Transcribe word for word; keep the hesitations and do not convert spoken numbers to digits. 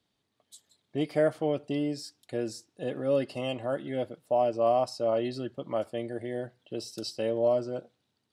Be careful with these because it really can hurt you if it flies off, so I usually put my finger here just to stabilize it.